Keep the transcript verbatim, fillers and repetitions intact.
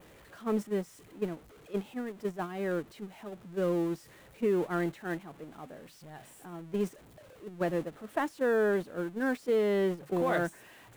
comes this, you know, inherent desire to help those who are in turn helping others. Yes. Um, these, whether the professors or nurses of or course.